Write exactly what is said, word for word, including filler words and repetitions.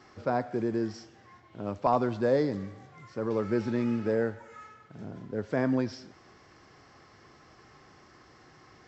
The fact that it is uh, Father's Day and several are visiting their, uh, their families